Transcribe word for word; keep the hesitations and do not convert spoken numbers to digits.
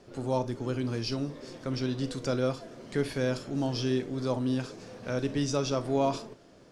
Pouvoir découvrir une région, comme je l'ai dit tout à l'heure, que faire, où manger, où dormir, euh, les paysages à voir.